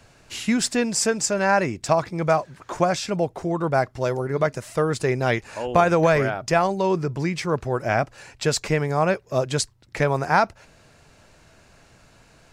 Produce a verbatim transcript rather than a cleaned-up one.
Houston, Cincinnati, talking about questionable quarterback play. We're going to go back to Thursday night. Holy By the way, crap. download the Bleacher Report app. Just came on it. Uh, just came on the app.